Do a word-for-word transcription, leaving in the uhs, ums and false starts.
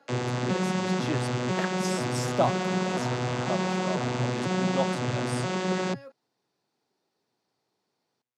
It's just stuck. It's monotonous.